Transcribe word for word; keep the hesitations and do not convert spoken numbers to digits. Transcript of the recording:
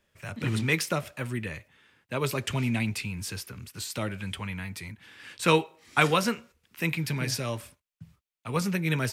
that, but mm-hmm. it was make stuff every day. That was like twenty nineteen systems. This started in twenty nineteen. So I wasn't thinking to myself, I wasn't thinking to myself,